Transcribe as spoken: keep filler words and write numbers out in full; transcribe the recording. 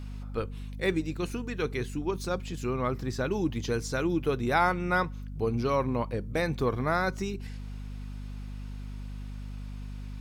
E vi dico subito che su WhatsApp ci sono altri saluti. C'è il saluto di Anna, buongiorno e bentornati.